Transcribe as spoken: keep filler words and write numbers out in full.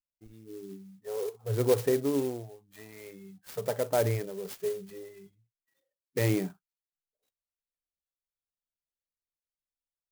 E eu, mas eu gostei do, de Santa Catarina, gostei de Penha.